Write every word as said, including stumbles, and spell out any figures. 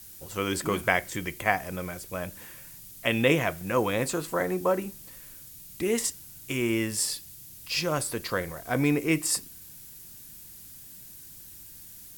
So this goes back to the cat and the master plan. And they have no answers for anybody. This is just a train wreck. I mean, it's...